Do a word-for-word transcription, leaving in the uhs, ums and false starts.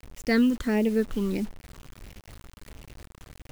Stem the tide of opinion.